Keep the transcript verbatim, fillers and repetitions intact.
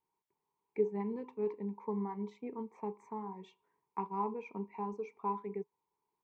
Gesendet wird in Kurmandschi und Zazaisch, arabisch- und persischsprachige